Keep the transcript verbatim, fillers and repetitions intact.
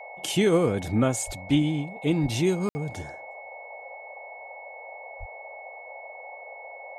cured must be endured.